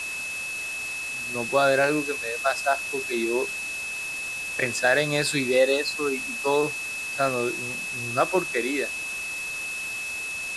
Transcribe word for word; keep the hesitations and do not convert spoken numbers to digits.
No puede haber algo que me dé más asco que yo pensar en eso y ver eso y, y todo. O sea, no- un- una porquería.